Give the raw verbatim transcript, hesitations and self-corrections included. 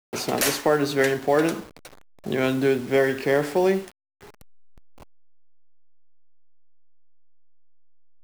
So this part is very important. You want to do it very carefully.